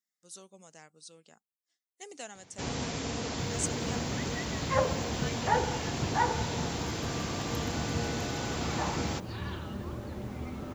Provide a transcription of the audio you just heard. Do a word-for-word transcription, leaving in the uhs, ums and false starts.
بزرگ و مادر بزرگم. نمیدانم اطلاع دارم.